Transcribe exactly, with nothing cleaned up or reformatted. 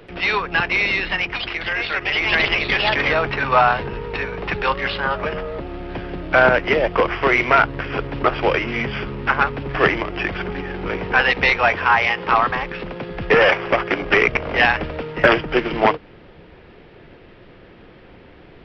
Do you, now do you use any computers or maybe anything in your studio to, uh, to, to build your sound with? Uh, yeah, I've got three Macs, that's what I use. Uh-huh. Pretty much exclusively. Are they big, like high-end Power Macs? Yeah, fucking big. Yeah. They're as big as my